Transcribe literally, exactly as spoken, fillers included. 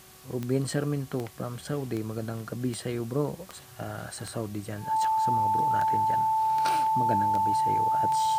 Ruben Sarmiento from Saudi. Magandang gabi sa iyo bro, sa, sa Saudi dyan at saka sa mga bro natin dyan. Magandang gabi sa iyo. At